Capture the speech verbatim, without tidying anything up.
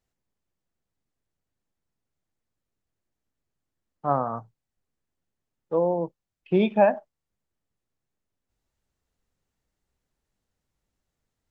हाँ, तो ठीक है।